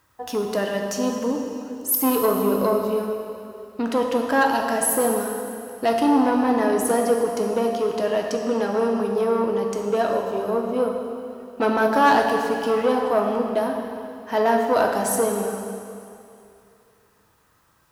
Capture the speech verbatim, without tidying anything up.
kiutaratibu, si ovyo ovyo. Mtoto Kaa akasema, lakini mama, nawezaje kutembea kiutaratibu na wewe mwenyewe unatembea ovyo ovyo? Mama Kaa akifikiria kwa muda, halafu akasema,